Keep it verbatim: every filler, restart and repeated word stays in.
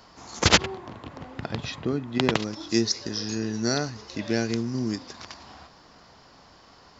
а что делать если жена тебя ревнует